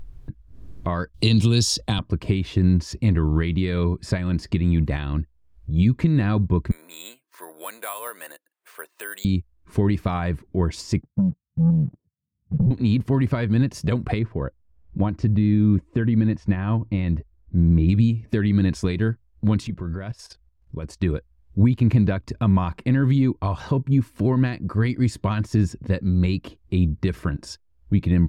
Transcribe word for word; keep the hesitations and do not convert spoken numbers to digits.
are endless applications and a radio silence getting you down, you can now book me for one dollar a minute for thirty, forty-five, or sixty. Don't need forty-five minutes? Don't pay for it. Want to do thirty minutes now and maybe thirty minutes later once you progress? Let's do it. We can conduct a mock interview. I'll help you format great responses that make a difference. We can